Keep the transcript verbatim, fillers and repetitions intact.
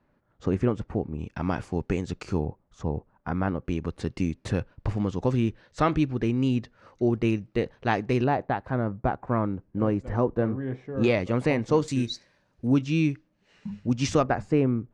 So if you don't support me, I might feel a bit insecure. So I might not be able to do to perform as well. Obviously, some people they need or they, they like they like that kind of background noise that, to help them. Yeah, you know what I'm saying. So obviously, would you would you still have that same